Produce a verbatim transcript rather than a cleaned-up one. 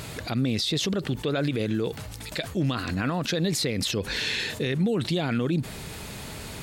ammessi, e soprattutto a livello umana, no? Cioè nel senso, eh, molti hanno rim-